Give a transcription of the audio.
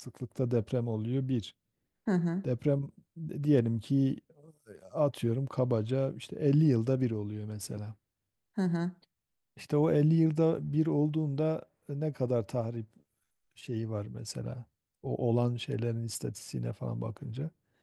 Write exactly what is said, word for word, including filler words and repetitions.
sıklıkta deprem oluyor? Bir, Hı hı. deprem diyelim ki atıyorum kabaca işte elli yılda bir oluyor mesela. Hı hı. İşte o elli yılda bir olduğunda ne kadar tahrip şeyi var mesela. O olan şeylerin istatistiğine falan bakınca.